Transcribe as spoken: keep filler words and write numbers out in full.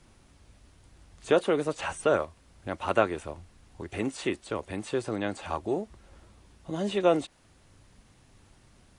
지하철역에서 잤어요. 그냥 바닥에서. 거기 벤치 있죠. 벤치에서 그냥 자고 한 한 시간